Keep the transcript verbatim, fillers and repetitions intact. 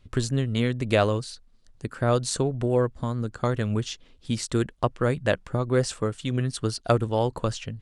The prisoner neared the gallows. The crowd so bore upon the cart in which he stood upright that progress for a few minutes was out of all question.